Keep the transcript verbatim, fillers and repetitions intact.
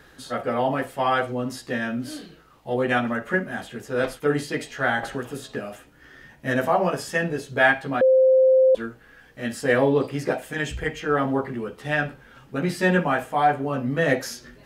So I've got all my five one stems all the way down to my Printmaster. So that's thirty-six tracks worth of stuff. And if I want to send this back to my and say, oh look, he's got finished picture, I'm working to a temp, let me send him my five one mix.